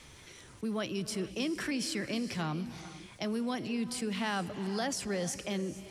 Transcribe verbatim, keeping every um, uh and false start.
We want you to increase your income, and we want you to have less risk and